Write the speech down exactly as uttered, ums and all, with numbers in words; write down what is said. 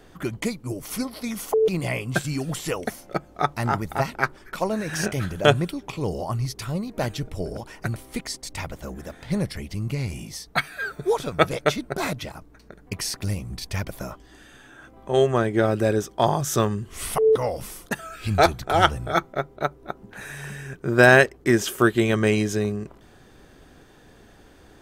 You can keep your filthy f***ing hands to yourself. And with that, Colin extended a middle claw on his tiny badger paw and fixed Tabitha with a penetrating gaze. What a wretched badger! Exclaimed Tabitha. Oh my god, that is awesome. Fuck off, hinted Colin. That is freaking amazing.